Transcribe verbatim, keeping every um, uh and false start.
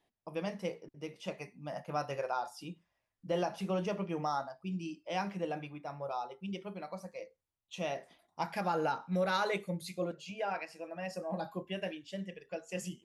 ovviamente, de- cioè che, che va a degradarsi, della psicologia proprio umana, quindi è anche dell'ambiguità morale, quindi è proprio una cosa che, cioè, accavalla morale con psicologia, che secondo me sono una coppiata vincente per qualsiasi